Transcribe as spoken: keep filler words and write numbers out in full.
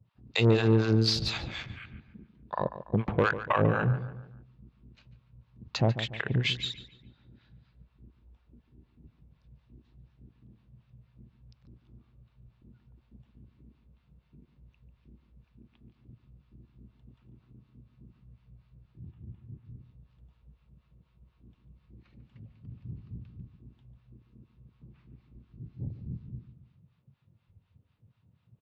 is uh, import our textures.